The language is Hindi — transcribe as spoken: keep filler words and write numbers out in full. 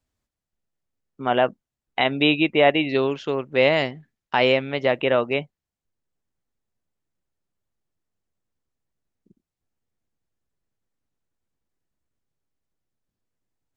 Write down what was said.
मतलब एमबीए की तैयारी जोर शोर पे है। आईएम में जाके रहोगे।